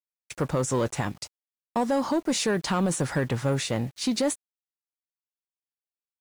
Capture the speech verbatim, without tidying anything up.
proposal attempt. Although Hope assured Thomas of her devotion, she just